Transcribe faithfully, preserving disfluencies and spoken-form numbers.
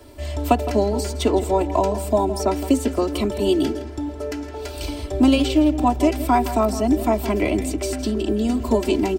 foot polls to avoid all forms of physical campaigning. Malaysia reported five thousand five hundred sixteen new COVID nineteen